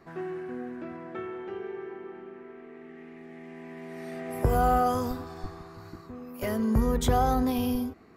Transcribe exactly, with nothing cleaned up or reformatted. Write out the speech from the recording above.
我眼目狰狞，